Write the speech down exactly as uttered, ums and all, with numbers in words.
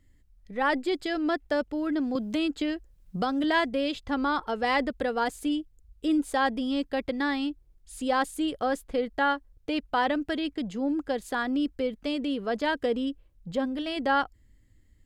राज्य च म्हत्तवपूर्ण मुद्दें च बंगलादेश थमां अवैध प्रवासी, हिंसा दियें घटनाएं, सियासी अस्थिरता ते पारंपरिक झूम करसानी पिरतें दी वजह करी जंगलें दा